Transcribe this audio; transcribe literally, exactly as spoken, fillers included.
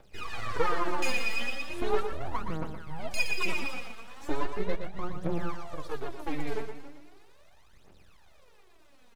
Terus ada piring.